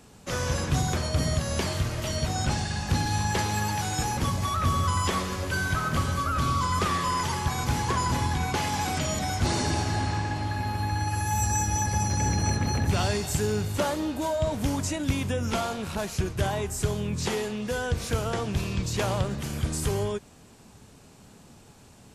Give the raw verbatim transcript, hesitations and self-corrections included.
再次翻过五千里的浪，还是带从前的城墙。所